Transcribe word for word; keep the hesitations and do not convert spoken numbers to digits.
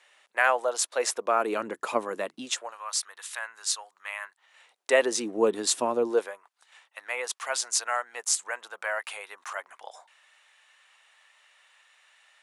Now let us place the body under cover, that each one of us may defend this old man, dead as he would his father living, and may his presence in our midst render the barricade impregnable."